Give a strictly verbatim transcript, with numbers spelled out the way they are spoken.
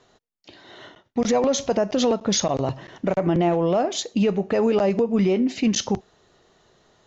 Poseu les patates a la cassola, remeneu-les i aboqueu-hi l'aigua bullent fins que ho